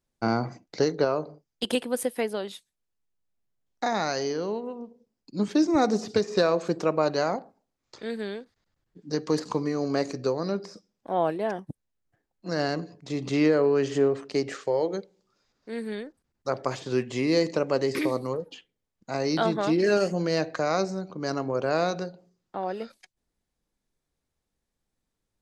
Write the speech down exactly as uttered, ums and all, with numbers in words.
Ah, legal. E o que que você fez hoje? Ah, eu não fiz nada especial. Fui trabalhar, Uhum. depois comi um McDonald's. Olha. É, de dia hoje eu fiquei de folga Uhum. da parte do dia e trabalhei só à noite. Aí de Aham. dia arrumei a casa com minha namorada. Olha.